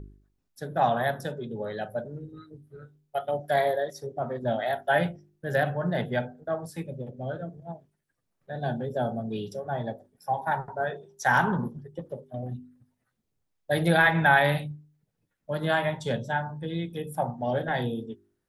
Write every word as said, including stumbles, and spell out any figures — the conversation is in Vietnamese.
chứng tỏ là em chưa bị đuổi là vẫn vẫn ok đấy, chứ mà bây giờ em đấy, bây giờ em muốn nhảy việc cũng đâu xin được việc mới đâu, đúng không? Nên là bây giờ mà nghỉ chỗ này là khó khăn đấy, chán thì mình phải tiếp tục thôi. Đây như anh này, ôi như anh anh chuyển sang cái cái phòng mới này thì